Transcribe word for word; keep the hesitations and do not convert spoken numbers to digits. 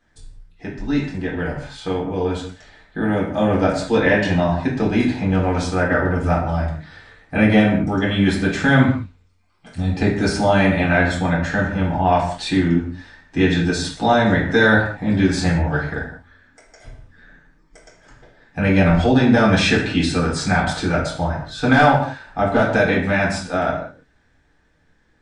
hit delete and get rid of. So we'll just get rid of out of that split edge, and I'll hit delete, and you'll notice that I got rid of that line. And again, we're going to use the trim and take this line, and I just want to trim him off to the edge of this spline right there, and do the same over here. And again, I'm holding down the shift key so that it snaps to that spline. So now I've got that advanced uh,